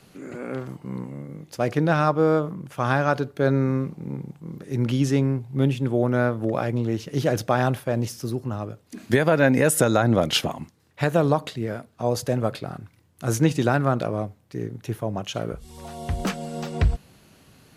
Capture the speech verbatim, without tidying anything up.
zwei Kinder habe, verheiratet bin, in Giesing, München wohne, wo eigentlich ich als Bayern-Fan nichts zu suchen habe. Wer war dein erster Leinwandschwarm? Heather Locklear aus Denver Clan. Also nicht die Leinwand, aber die T V-Mattscheibe.